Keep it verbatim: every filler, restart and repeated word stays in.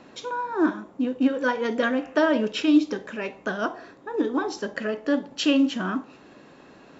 ah you you like a director you change the character once the character change ah